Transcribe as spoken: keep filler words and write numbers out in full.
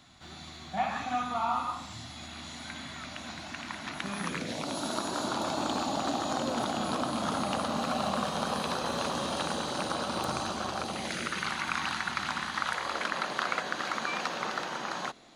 Passing up rounds.